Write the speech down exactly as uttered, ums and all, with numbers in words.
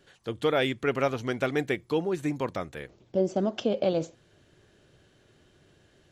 Doctora, ir preparados mentalmente, ¿cómo es de importante? Pensemos que el